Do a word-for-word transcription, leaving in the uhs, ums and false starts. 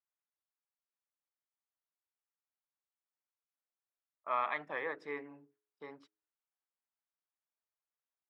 Ờ, anh thấy ở trên trên